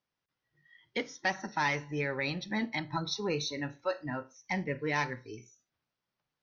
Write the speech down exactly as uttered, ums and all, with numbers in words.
It specifies the arrangement and punctuation of footnotes and bibliographies.